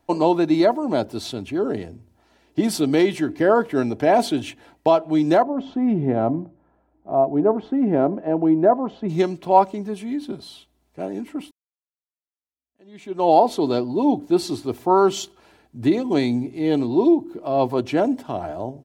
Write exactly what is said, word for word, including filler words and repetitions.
don't know that he ever met the centurion. He's the major character in the passage, but we never see him. Uh, we never see him, and we never see him talking to Jesus. Kind of interesting. And you should know also that Luke, this is the first dealing in Luke of a Gentile